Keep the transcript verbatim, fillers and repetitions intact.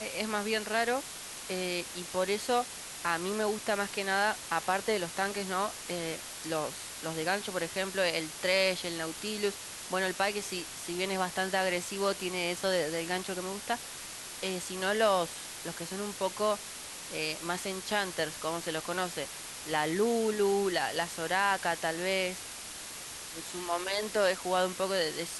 es más bien raro, eh, y por eso a mí me gusta más que nada, aparte de los tanques, ¿no? Eh, los, los de gancho, por ejemplo, el Thresh, el Nautilus. Bueno, el Pyke, si, si bien es bastante agresivo, tiene eso de, del gancho que me gusta. Eh, sino los, los que son un poco eh, más enchanters, como se los conoce. La Lulu, la, la Soraka, tal vez. En su momento he jugado un poco de, de